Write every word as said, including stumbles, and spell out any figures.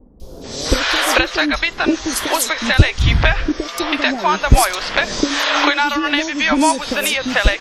Pre svega bitan uspeh cijele ekipe i tek onda moj uspeh, koji naravno ne bi bio moguć da nije cijele